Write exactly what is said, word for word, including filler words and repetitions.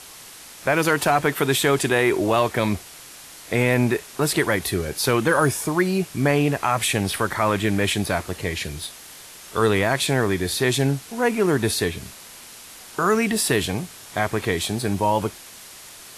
That is our topic for the show today. Welcome. And let's get right to it. So there are three main options for college admissions applications. Early action, early decision, regular decision. Early decision applications involve